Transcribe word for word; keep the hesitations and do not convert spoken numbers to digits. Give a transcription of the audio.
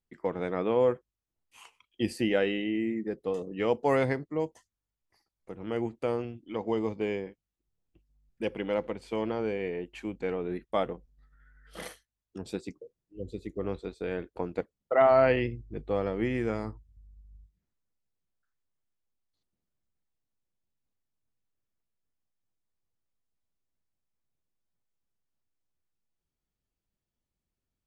y coordenador. Y sí, hay de todo. Yo, por ejemplo, pues no me gustan los juegos de, de primera persona, de shooter o de disparo. No sé si, no sé si conoces el Counter-Strike de toda la vida.